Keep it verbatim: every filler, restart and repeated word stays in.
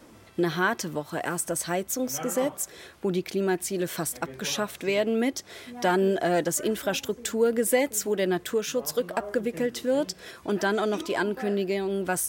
Eine harte Woche. Erst das Heizungsgesetz, wo die Klimaziele fast abgeschafft werden mit. Dann äh, das Infrastrukturgesetz, wo der Naturschutz rückabgewickelt wird. Und dann auch noch die Ankündigung, was